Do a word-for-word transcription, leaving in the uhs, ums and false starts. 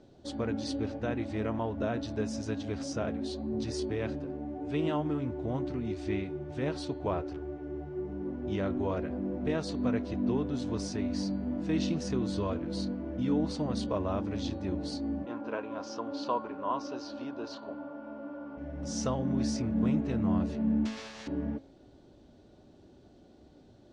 para despertar e ver a maldade desses adversários. Desperta, vem ao meu encontro e vê. Verso quatro. E agora, peço para que todos vocês fechem seus olhos e ouçam as palavras de Deus entrar em ação sobre nossas vidas com Salmos cinquenta e nove.